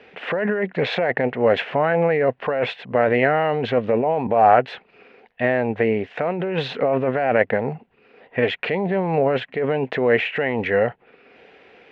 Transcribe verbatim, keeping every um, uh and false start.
Frederick the Second was finally oppressed by the arms of the Lombards and the thunders of the Vatican. His kingdom was given to a stranger,